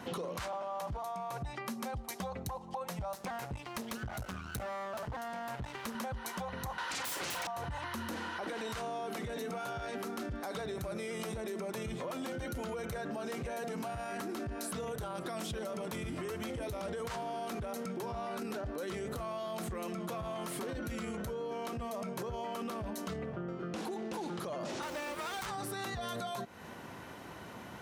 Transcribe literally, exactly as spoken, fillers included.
Go. Your body, make we go up on your body. Your body, make we go up on your body. I got the love, you got the vibe. I got the money, you got the body. Only people who get money get the mind. Slow down, come share your body. Baby girl, I dey wonder, wonder where you come from, come from. Baby, you born up, born up. Cuckoo car. I never know say I go.